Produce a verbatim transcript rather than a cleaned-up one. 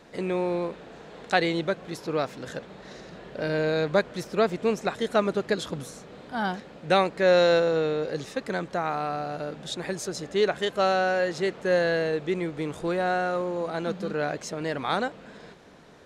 انه قاريني باك بليس تروا في الاخر. أه باك بليس تروا في تونس الحقيقه ما توكلش خبز. اه دونك أه الفكره نتاع باش نحل السوسيتي الحقيقه جات بيني وبين خويا وانا تر اكسيونير معانا.